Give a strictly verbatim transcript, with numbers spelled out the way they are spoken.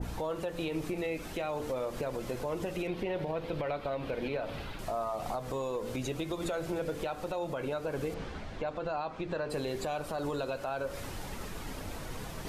कौन सा टीएमसी ने क्या क्या बोलते हैं कौन सा टीएमसी ने बहुत बड़ा काम कर लिया, आ, अब बीजेपी को भी चांस मिला, पर क्या पता वो बढ़िया कर दे, क्या पता आपकी तरह चले। चार साल वो लगातार